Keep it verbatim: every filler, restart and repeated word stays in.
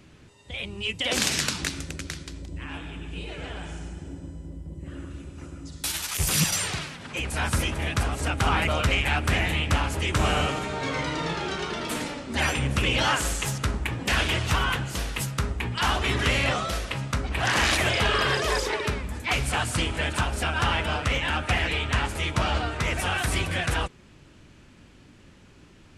Then you don't... Now you hear us. It's a secret of survival in a very nasty world. Now you feel us. Now you can't. Are we real? It's a secret of survival in a very nasty world. It's a secret of...